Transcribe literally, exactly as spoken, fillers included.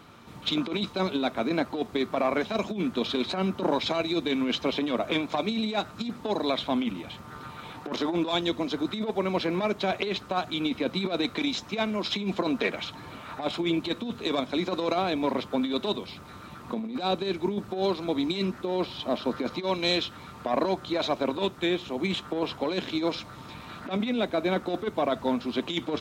Sintonizan la cadena COPE para rezar juntos el Santo Rosario de Nuestra Señora, en familia y por las familias. Por segundo año consecutivo ponemos en marcha esta iniciativa de Cristianos Sin Fronteras. A su inquietud evangelizadora hemos respondido todos. Comunidades, grupos, movimientos, asociaciones, parroquias, sacerdotes, obispos, colegios. También la cadena COPE para con sus equipos